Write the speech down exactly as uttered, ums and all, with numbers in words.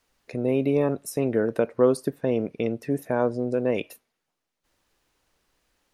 Canadian singer that rose to fame in two thousand eight.